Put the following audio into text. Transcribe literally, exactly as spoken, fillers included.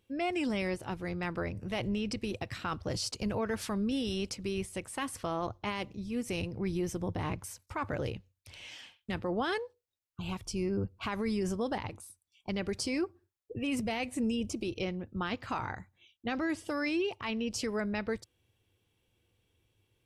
many layers of remembering that need to be accomplished in order for me to be successful at using reusable bags properly. Number one, I have to have reusable bags. And number two, these bags need to be in my car. Number three, I need to remember to